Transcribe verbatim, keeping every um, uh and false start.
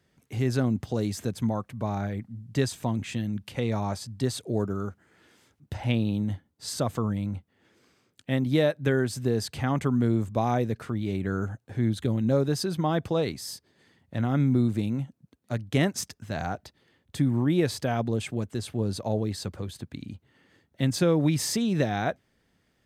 his own place that's marked by dysfunction, chaos, disorder, pain, suffering. And yet there's this counter move by the creator who's going, no, this is my place. And I'm moving against that to reestablish what this was always supposed to be. And so we see that